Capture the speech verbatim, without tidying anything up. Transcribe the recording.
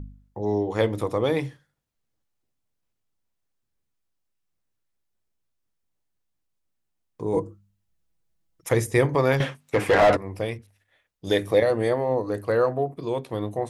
O Hamilton também? O- Faz tempo, né? Que a Ferrari não tem. Leclerc mesmo, Leclerc é um bom piloto, mas não